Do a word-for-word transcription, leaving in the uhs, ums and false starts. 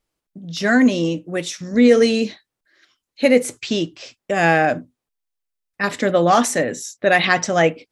journey, which really hit its peak uh, after the losses, that I had to like